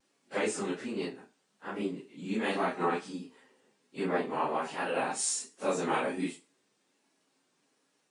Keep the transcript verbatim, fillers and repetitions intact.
based on opinion. I mean, you may like Nike, you may might like Adidas, doesn't matter who's